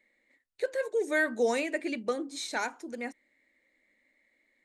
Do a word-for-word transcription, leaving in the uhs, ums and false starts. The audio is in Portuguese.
Que eu tava com vergonha daquele bando de chato da minha